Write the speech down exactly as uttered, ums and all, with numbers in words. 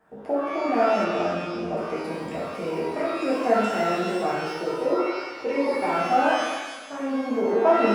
폭포나 이런 것들 좀 이렇게 푸릇푸릇한 자연도 많이 보고 그리고 나서 한 뭐 오 박